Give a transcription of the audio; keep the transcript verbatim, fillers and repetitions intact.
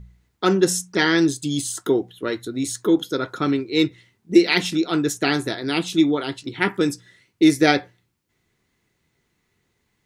understands these scopes, right? So these scopes that are coming in, they actually understands that. And actually what actually happens is that